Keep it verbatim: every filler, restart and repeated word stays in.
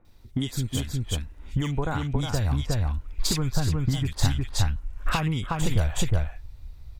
이승준, 이승준 윤보라, 이다영, 이다영, 치분산, 이규찬, 한이, 해결, 해결.